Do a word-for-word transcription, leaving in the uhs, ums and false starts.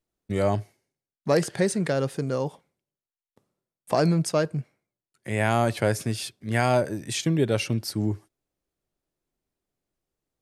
Ja. Weil ich das Pacing geiler finde auch. Vor allem im zweiten. Ja, ich weiß nicht. Ja, ich stimme dir da schon zu.